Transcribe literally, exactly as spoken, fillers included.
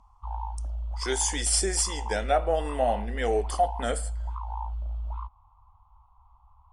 Je suis saisi d'un amendement numéro trente-neuf.